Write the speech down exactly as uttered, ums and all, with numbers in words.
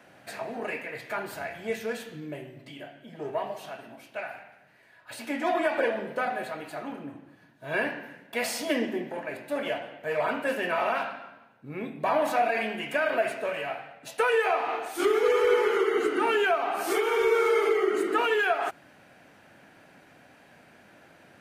se aburre, que descansa, y eso es mentira, y lo vamos a demostrar. Así que yo voy a preguntarles a mis alumnos, ¿eh? ¿qué sienten por la historia? Pero antes de nada, vamos a reivindicar la historia. ¡Historia! ¡Sí! ¡Historia! ¡Sí! ¡Historia!